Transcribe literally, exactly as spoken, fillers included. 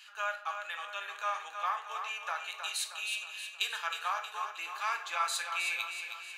कर अपने मुतल्लिका हुकाम को दी ताकि इसकी इन हरकत को देखा जा सके।